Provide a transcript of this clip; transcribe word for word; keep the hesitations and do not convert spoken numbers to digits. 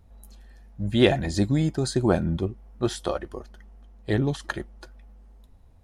Viene eseguito seguendo lo storyboard e lo script.